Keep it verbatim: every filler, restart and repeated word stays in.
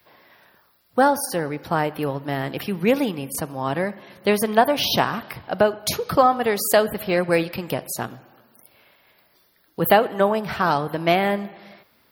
"Well, sir," replied the old man, "if you really need some water, there's another shack about two kilometers south of here where you can get some." Without knowing how, the man